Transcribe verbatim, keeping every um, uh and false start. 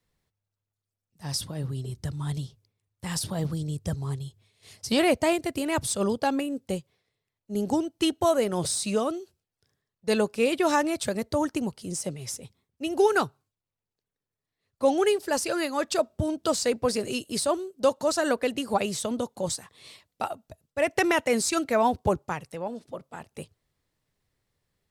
That's why we need the money. That's why we need the money. Señores, esta gente tiene absolutamente ningún tipo de noción de lo que ellos han hecho en estos últimos quince meses. Ninguno. Con una inflación en ocho punto seis por ciento. Y, y son dos cosas lo que él dijo ahí, son dos cosas. Pa, préstenme atención que vamos por parte, vamos por parte.